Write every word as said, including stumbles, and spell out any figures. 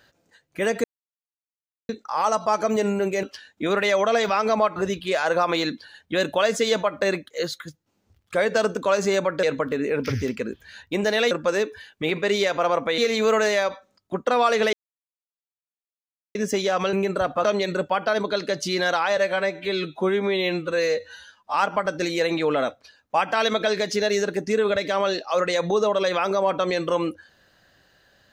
கிழக்கு ஆலப்பாக்கம் என்னும் இவருடைய உடலை வாங்கமாட் பகுதிக்கு அருகாமையில் இவர் கொலை செய்யப்பட்ட கழுத்தறுத்து கொலை செய்யப்பட்டு ஏற்பட்டு ஏற்படுத்தியிருக்கிறது. இந்த நிலை இருப்பது மிகப்பெரிய பரபரப்பை. இவருடைய குற்றவாளிகளை கைது செய்யாமல் என்கின்ற பக்கம் என்று பாட்டாளி மக்கள் கட்சியினர் ஆயிரக்கணக்கில் குழுமி நின்று ஆர்ப்பாட்டத்தில் இறங்கியுள்ளனர். பாட்டாளி மக்கள் கட்சியினர் இதற்கு தீர்வு கிடைக்காமல் அவருடைய பூத உடலை வாங்க மாட்டோம் என்றும்